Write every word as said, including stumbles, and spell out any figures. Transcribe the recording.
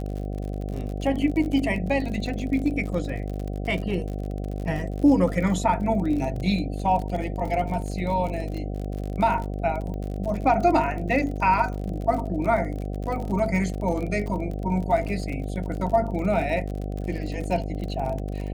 ChatGPT, cioè il bello di ChatGPT che cos'è? È che eh, uno che non sa nulla di software, di programmazione, di, ma eh, può fare domande a qualcuno, qualcuno che risponde con, con un qualche senso, e questo qualcuno è l'intelligenza artificiale.